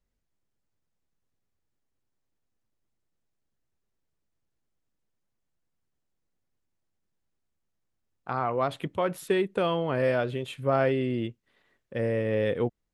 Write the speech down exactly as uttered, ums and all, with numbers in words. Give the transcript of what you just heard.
Ah, eu acho que pode ser então. É, a gente vai. É, eu